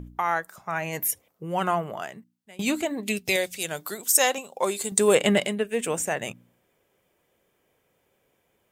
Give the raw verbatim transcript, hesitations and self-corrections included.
our clients one-on-one. Now, you can do therapy in a group setting or you can do it in an individual setting.